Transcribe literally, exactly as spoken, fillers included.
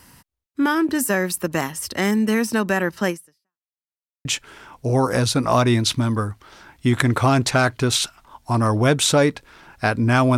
Mom deserves the best, and there's no better place. Or as an audience member, you can contact us on our website at now